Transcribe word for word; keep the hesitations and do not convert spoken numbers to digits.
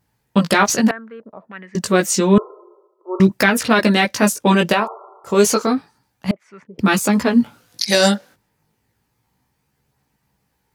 Und gab es in deinem Leben auch mal eine Situation, wo du ganz klar gemerkt hast, ohne das Größere hättest du es nicht meistern können? Ja.